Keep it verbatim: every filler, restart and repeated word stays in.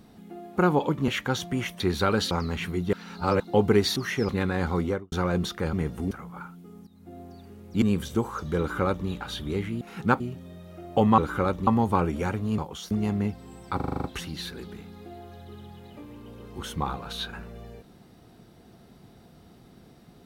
Pravo od něžka spíš při zalesa než viděl, ale obrys ušilněného jeruzalémského mi vůtroval. Jiný vzduch byl chladný a svěží, napí omal chladný amoval jarními osněmi a přísliby. Usmála se.